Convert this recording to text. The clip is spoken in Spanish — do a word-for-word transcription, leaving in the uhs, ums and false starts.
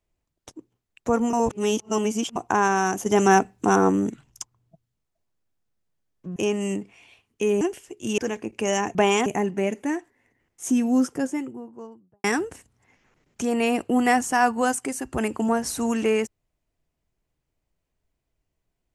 por mo- mi domicilio, ah, se llama am, en, en Banff, y es una que queda Banff, Alberta. Si buscas en Google Banff, tiene unas aguas que se ponen como azules.